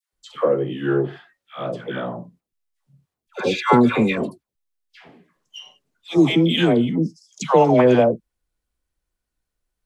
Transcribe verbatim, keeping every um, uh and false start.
start of the year uh, to now. Shocking. You, you, you know, you throw away that